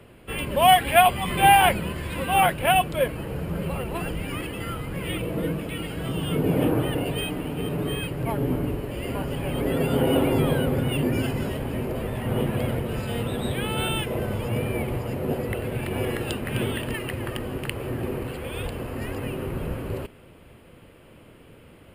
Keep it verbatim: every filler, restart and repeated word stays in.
Mark, help him back! Mark, help him!